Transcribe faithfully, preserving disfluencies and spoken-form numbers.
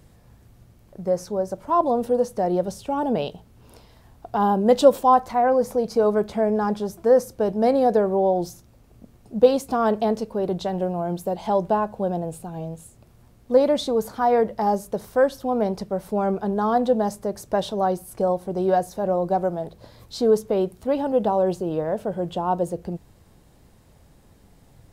This was a problem for the study of astronomy. Uh, Mitchell fought tirelessly to overturn not just this, but many other rules based on antiquated gender norms that held back women in science. Later, she was hired as the first woman to perform a non-domestic specialized skill for the U S federal government. She was paid three hundred dollars a year for her job as a computer.